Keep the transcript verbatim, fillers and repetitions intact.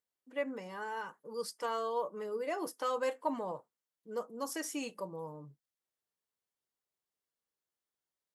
Siempre me ha gustado, me hubiera gustado ver como, no, no sé si como